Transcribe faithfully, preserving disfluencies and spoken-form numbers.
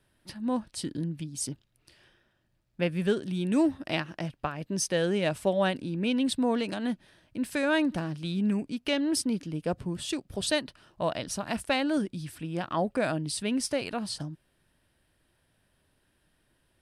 må tiden vise. Hvad vi ved lige nu, er, at Biden stadig er foran i meningsmålingerne. En føring, der lige nu i gennemsnit ligger på syv procent, og altså er faldet i flere afgørende svingstater som